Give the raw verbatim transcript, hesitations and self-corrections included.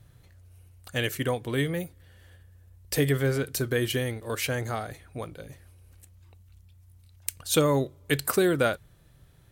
And if you don't believe me, take a visit to Beijing or Shanghai one day. So it's clear that